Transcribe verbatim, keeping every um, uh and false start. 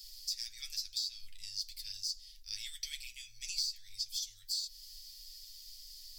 to have you on this episode is because uh, you were doing a new mini-series of sorts